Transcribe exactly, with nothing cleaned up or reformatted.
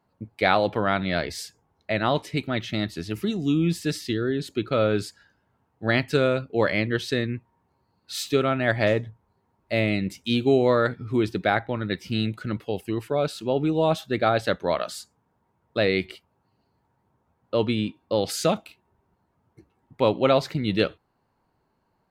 gallop around the ice. And I'll take my chances. If we lose this series because Raanta or Anderson stood on their head and Igor, who is the backbone of the team, couldn't pull through for us, well, we lost with the guys that brought us. Like, it'll be, it'll suck, but what else can you do?